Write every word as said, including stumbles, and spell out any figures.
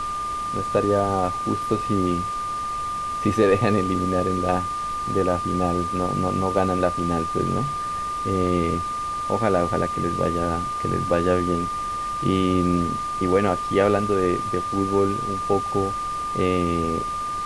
No estaría justo si, si se dejan eliminar en la de la final, no, no, no ganan la final, pues, ¿no? Eh, ojalá, ojalá que les vaya, que les vaya bien. Y, y bueno, aquí hablando de, de fútbol un poco, eh,